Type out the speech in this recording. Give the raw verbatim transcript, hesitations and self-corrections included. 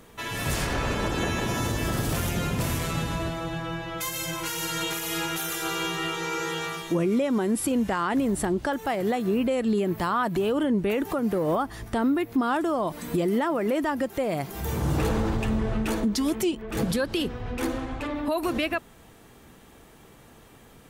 ಒಳ್ಳೆ ಮನಸ್ಸಿಂದ ನಿನ್ನ ಸಂಕಲ್ಪ ಎಲ್ಲ ಈಡೇರ್ಲಿ ಅಂತ ದೇವ್ರನ್ನ ಬೇಡ್ಕೊಂಡು ತಂಬಿಟ್ಟು ಮಾಡು, ಎಲ್ಲ ಒಳ್ಳೇದಾಗತ್ತೆ. ಜ್ಯೋತಿ ಜ್ಯೋತಿ ಹೋಗು ಬೇಗ.